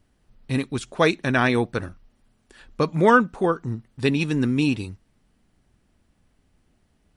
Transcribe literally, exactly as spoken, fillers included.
and it was quite an eye-opener. But more important than even the meeting